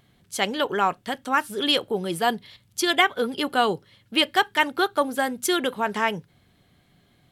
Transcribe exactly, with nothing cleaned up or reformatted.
tránh lộ lọt thất thoát dữ liệu của người dân, chưa đáp ứng yêu cầu, việc cấp căn cước công dân chưa được hoàn thành.